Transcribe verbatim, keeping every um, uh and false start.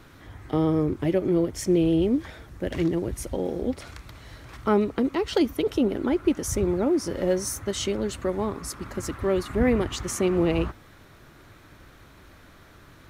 Um, I don't know its name, but I know it's old. Um, I'm actually thinking it might be the same rose as the Schalers Provence because it grows very much the same way.